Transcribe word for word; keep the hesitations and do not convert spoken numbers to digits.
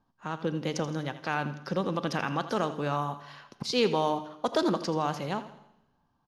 아, 근데 저는 약간 그런 음악은 잘 안 맞더라고요. 혹시 뭐 어떤 음악 좋아하세요?